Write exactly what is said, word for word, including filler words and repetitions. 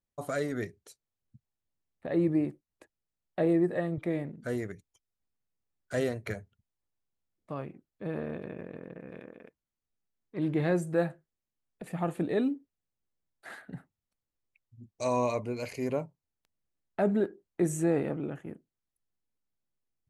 في اي بيت. في اي بيت. اي بيت ايا كان. اي بيت ايا كان. طيب آه الجهاز ده في حرف ال. اه، قبل الاخيرة. قبل ازاي قبل الاخير؟